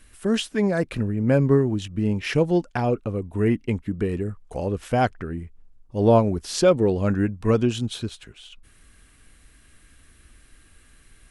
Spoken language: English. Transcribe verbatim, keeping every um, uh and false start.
First thing I can remember was being shoveled out of a great incubator called a factory, along with several hundred brothers and sisters.